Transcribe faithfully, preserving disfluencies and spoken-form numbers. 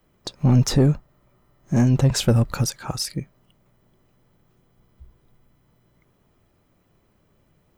One, two. And thanks for the help, Kazakowski.